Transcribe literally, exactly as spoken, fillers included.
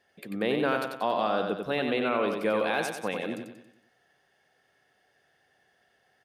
may not, uh, the plan may not always go as planned.